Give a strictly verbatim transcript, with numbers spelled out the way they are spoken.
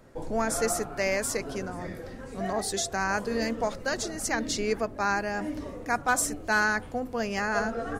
Com a CCTES aqui no, no nosso estado, é uma importante iniciativa para capacitar, acompanhar